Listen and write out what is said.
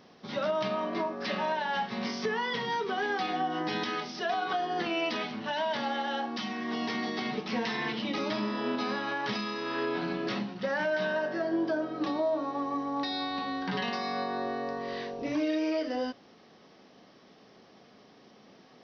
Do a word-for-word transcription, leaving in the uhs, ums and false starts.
Muka selamat semelihat ikahidupan ang ganda-ganda mo. Nilala